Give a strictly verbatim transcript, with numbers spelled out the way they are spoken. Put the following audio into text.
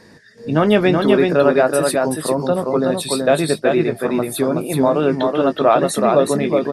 In ogni avventura i tre ragazzi si confrontano con la necessità di reperire informazioni in modo del tutto naturale e si rivolgono ai libri.